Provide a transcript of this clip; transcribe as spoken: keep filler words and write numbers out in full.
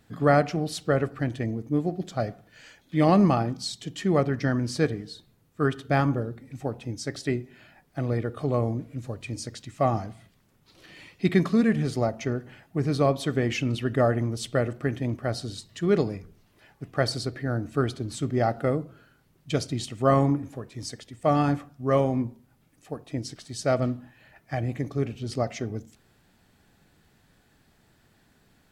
the gradual spread of printing with movable type beyond Mainz to two other German cities, first Bamberg in fourteen sixty and later Cologne in fourteen sixty-five. He concluded his lecture with his observations regarding the spread of printing presses to Italy, with presses appearing first in Subiaco, just east of Rome in fourteen sixty-five, Rome in fourteen sixty-seven, and he concluded his lecture with